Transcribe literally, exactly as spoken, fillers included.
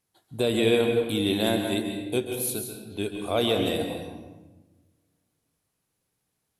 D'ailleurs, il est l'un des hubs de Ryanair.